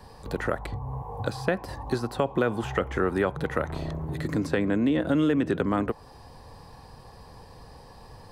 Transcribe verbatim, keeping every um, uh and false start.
Octatrack. A set is the top level structure of the Octatrack. It can contain a near unlimited amount of